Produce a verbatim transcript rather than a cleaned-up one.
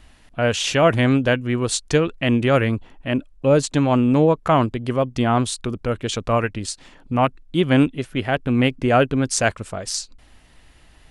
I assured him that we were still enduring and urged him on no account to give up the arms to the Turkish authorities, not even if we had to make the ultimate sacrifice.